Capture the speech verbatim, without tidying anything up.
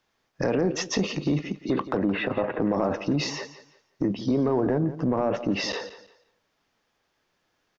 Rrant taklit i leqdic ɣef temɣart-is d yimawlan n temɣart-is.